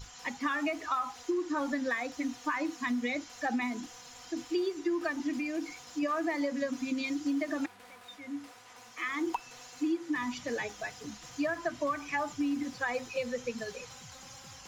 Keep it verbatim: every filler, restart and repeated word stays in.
a target of two thousand likes and five hundred comments. So please do contribute your valuable opinion in the comment section and please smash the like button. Your support helps me to thrive every single day.